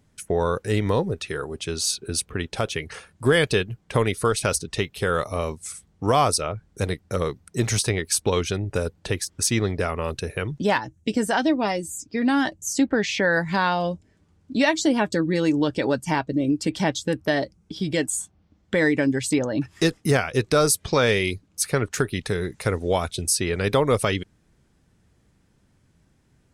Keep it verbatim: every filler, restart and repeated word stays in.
for a moment here, which is is pretty touching. Granted, Tony first has to take care of Raza, an uh, interesting explosion that takes the ceiling down onto him. Yeah, because otherwise you're not super sure how... You actually have to really look at what's happening to catch that that he gets buried under ceiling. It Yeah, it does play... It's kind of tricky to kind of watch and see, and I don't know if I even